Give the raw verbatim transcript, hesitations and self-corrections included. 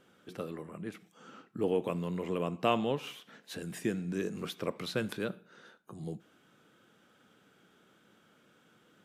Está del organismo. Luego, cuando nos levantamos, se enciende nuestra presencia como